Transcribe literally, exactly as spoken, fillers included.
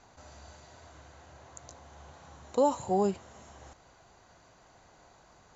плохой